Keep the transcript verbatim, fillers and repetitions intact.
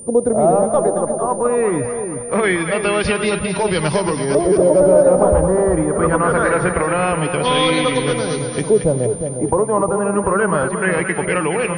¿Cómo termina? Ah, copia, no, pues. Oye, no te voy a decir a ti, a ti copia mejor porque te vas a aprender y después ya no vas a querer hacer programa y te vas a ir. Escúchame. Y por último no tener ningún problema, siempre hay que copiar a lo bueno.